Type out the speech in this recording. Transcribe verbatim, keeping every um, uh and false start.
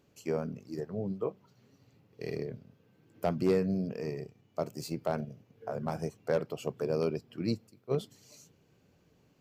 región y del mundo. Eh, también eh, participan, además de expertos, operadores turísticos